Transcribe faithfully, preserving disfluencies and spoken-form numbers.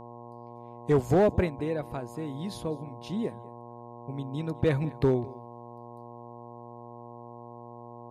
Eu vou aprender a fazer isso algum dia? O menino perguntou.